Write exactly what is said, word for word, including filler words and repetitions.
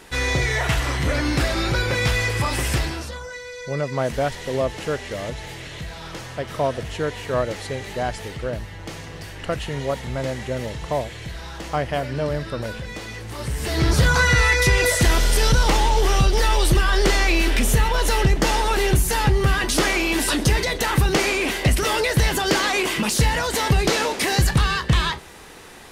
One of my best beloved churchyards, I call the churchyard of Saint Ghastly Grim. Touching what men in general call, I have no information.